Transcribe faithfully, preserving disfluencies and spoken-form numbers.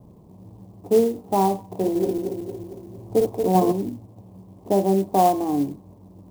three five three six one seven four nine.